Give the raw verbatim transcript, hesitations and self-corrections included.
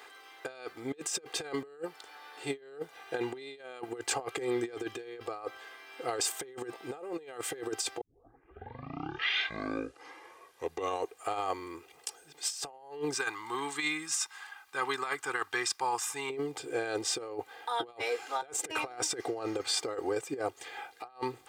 uh, mid-September here, and we uh, were talking the other day about our favorite, not only our favorite sport, about um, songs and movies that we like that are baseball themed, and so, well, that's the classic one to start with, yeah. Um,